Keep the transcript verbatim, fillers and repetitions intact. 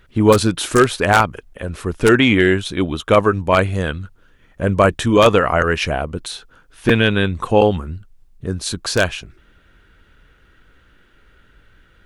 He was its first abbot, and for thirty years it was governed by him and by two other Irish abbots, Finan and Coleman, in succession.